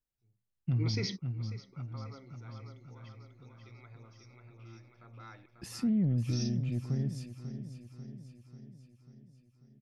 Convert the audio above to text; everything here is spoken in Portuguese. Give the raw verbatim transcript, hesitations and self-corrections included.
Não sei se, Uhum, não sei uhum, se a palavra uhum. amizade é muito forte, mas quando tem uma relação de trabalho, Sim, de, de assim, conhecimento.